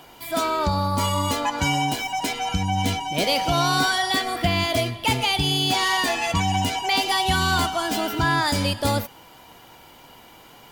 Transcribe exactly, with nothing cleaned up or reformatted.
Me dejó la mujer que quería, me engañó con sus malditos